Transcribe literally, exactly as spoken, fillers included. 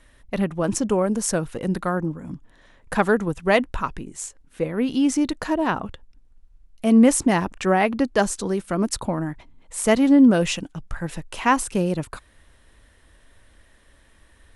It had once adorned the sofa in the garden room, covered with red poppies, very easy to cut out, and Miss Mapp dragged it dustily from its corner, setting in motion a perfect cascade of